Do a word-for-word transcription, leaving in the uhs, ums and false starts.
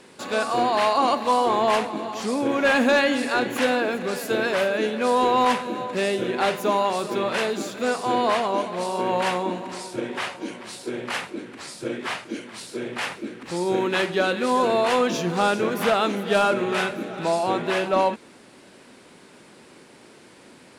آقام شور هیئت حسین و هیئتات و عشق آقام خون گلوش هنوزم گرمه ما دلم